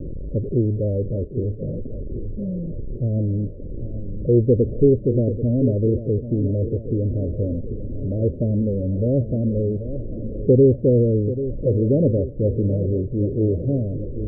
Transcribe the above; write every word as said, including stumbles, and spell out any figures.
have all died by suicide. And over the course of that time, I've also seen lots of the impact on my family and their families, but also every one of us recognizes we all have